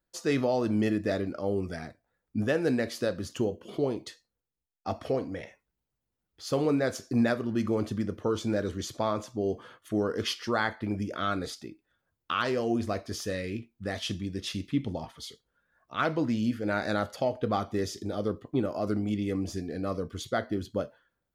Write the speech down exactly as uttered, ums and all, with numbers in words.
they've all admitted that and owned that, then the next step is to appoint a point man, someone that's inevitably going to be the person that is responsible for extracting the honesty. I always like to say that should be the chief people officer. I believe, and I and I've talked about this in other, you know, other mediums and, and other perspectives, but